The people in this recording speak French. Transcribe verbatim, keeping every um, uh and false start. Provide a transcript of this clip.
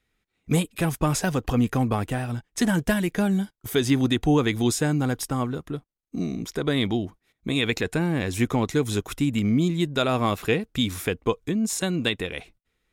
Mais quand vous pensez à votre premier compte bancaire, tu sais, dans le temps à l'école, là, vous faisiez vos dépôts avec vos scènes dans la petite enveloppe. Là. Hum, c'était bien beau. Mais avec le temps, ce vieux compte-là vous a coûté des milliers de dollars en frais, puis vous ne faites pas une scène d'intérêt.